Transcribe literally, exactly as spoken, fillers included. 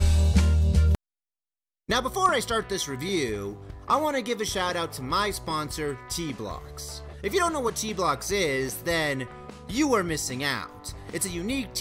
Now before I start this review, I want to give a shout out to my sponsor, T-Blocks. If you don't know what T-Blocks is, then you are missing out. It's a unique